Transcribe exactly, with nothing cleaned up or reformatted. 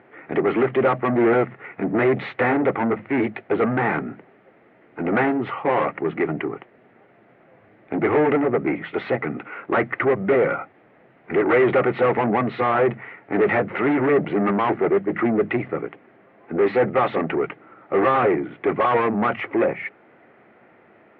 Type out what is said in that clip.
And it was lifted up from the earth, and made stand upon the feet as a man, and a man's heart was given to it. And behold, another beast, a second, like to a bear, and it raised up itself on one side, and it had three ribs in the mouth of it between the teeth of it. And they said thus unto it, Arise, devour much flesh.